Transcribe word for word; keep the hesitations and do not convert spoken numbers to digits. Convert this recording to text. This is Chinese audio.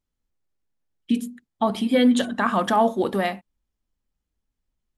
提哦，提前打打好招呼，对。